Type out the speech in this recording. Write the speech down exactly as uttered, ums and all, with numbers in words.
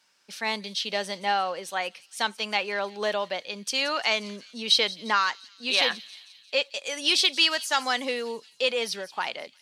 friend and she doesn't know is like something that you're a little bit into, and you should not, you yeah. should, it, it, you should be with someone who it is requited.